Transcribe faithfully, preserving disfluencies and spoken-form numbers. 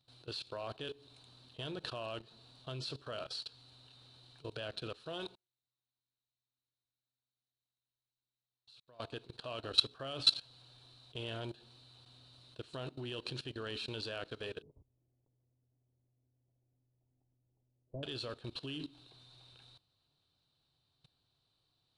the sprocket and the cog unsuppressed. Go back to the front. Sprocket and cog are suppressed, and the front wheel configuration is activated. That is our complete